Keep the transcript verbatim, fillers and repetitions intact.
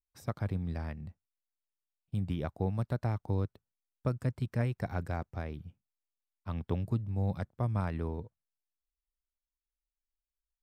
sa karimlan. Hindi ako matatakot pagkat ika'y kaagapay. Ang tungkod mo at pamalo